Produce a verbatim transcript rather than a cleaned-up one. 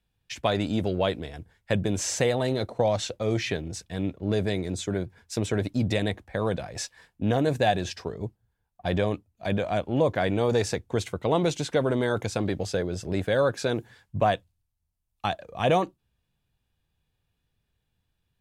by the evil white man, had been sailing across oceans and living in sort of some sort of Edenic paradise. None of that is true. I don't, I, I look, I know they say Christopher Columbus discovered America. Some people say it was Leif Erikson, but I, I don't,